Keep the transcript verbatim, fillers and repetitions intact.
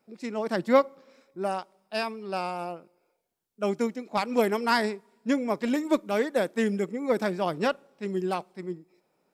Cũng xin lỗi thầy trước là em là đầu tư chứng khoán mười năm nay, nhưng mà cái lĩnh vực đấy để tìm được những người thầy giỏi nhất thì mình lọc, thì mình